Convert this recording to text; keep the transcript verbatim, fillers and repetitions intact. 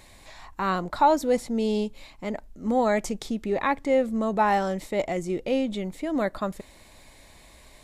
um, calls with me, and more to keep you active, mobile, and fit as you age and feel more confident.